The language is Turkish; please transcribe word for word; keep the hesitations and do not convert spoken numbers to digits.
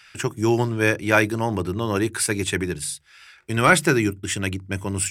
çok yoğun ve yaygın olmadığından orayı kısa geçebiliriz. Üniversitede yurt dışına gitme konusu